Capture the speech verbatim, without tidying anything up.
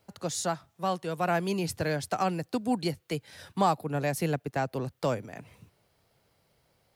jatkossa valtiovarainministeriöstä annettu budjetti maakunnalle ja sillä pitää tulla toimeen.